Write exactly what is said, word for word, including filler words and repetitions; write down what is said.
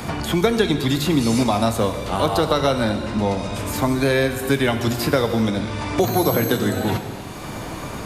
순간적인 부딪힘이 너무 많아서 아. 어쩌다가는 뭐 상대들이랑 부딪히다가 보면은 뽀뽀도 할 때도 있고